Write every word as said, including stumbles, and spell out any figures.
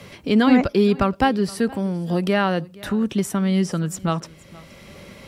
Et non, ouais. il, et il parle pas de ceux qu'on regarde toutes les cinq minutes sur notre smartphone.